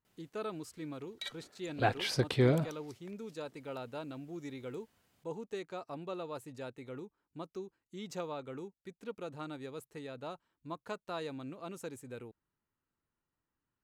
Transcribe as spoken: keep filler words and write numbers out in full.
ಇತರ ಮುಸ್ಲಿಮರು, ಕ್ರಿಶ್ಚಿಯನ್ನರು ಮತ್ತು ಕೆಲವು ಹಿಂದೂ ಜಾತಿಗಳಾದ ನಂಬೂದಿರಿಗಳು, ಬಹುತೇಕ ಅಂಬಲವಾಸಿ ಜಾತಿಗಳು ಮತ್ತು ಈಝವಾಗಳು ಪಿತೃಪ್ರಧಾನ ವ್ಯವಸ್ಥೆಯಾದ ಮಕ್ಕಾಥಯಂ ಅನ್ನು ಅನುಸರಿಸಿದರು.